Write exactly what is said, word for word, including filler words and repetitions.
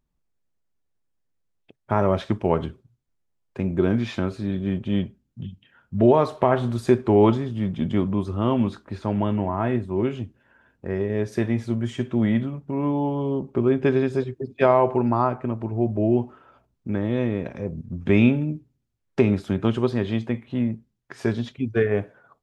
Cara, eu acho que pode. Tem grandes chances de, de- de- de- boas partes dos setores, de, de- de- dos ramos que são manuais hoje, é, serem substituídos por, pela inteligência artificial, por máquina, por robô, né? É bem tenso. Então, tipo assim, a gente tem que, se a gente quiser